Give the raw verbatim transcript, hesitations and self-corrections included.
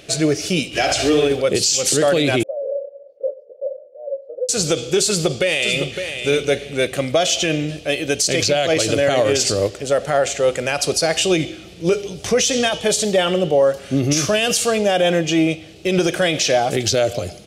to do with heat. That's really what's, it's what's starting that heat. This is the this is the bang, the the, the combustion that's taking exactly, place in the there power is, stroke. is our power stroke, and that's what's actually pushing that piston down in the bore, mm-hmm. transferring that energy into the crankshaft. Exactly.